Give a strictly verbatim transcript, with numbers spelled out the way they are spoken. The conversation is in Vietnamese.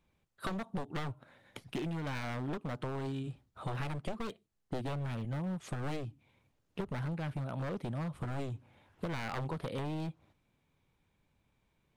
Không bắt buộc đâu. Kiểu như là lúc mà tôi hồi hai năm trước ấy thì game này nó free. Lúc mà hắn ra phiên bản mới thì nó free, tức là ông có thể